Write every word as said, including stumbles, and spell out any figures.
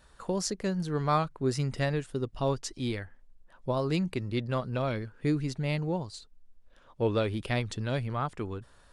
Corsican's remark was intended for the poet's ear, while Lincoln did not know who his man was, although he came to know him afterward.